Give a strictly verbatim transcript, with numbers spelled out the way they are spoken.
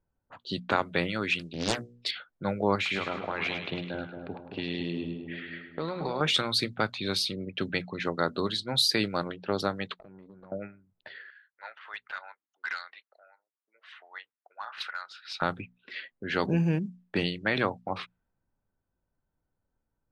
que tá bem hoje em dia. Não gosto de jogar com a Argentina porque eu não gosto, eu não simpatizo assim muito bem com os jogadores. Não sei, mano, o entrosamento comigo não, não foi tão grande como foi com a França, sabe? Eu jogo Uhum. bem melhor com a